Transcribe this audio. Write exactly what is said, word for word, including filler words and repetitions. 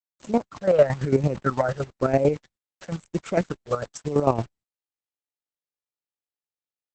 It's not clear who had the right of way, since the traffic lights were off.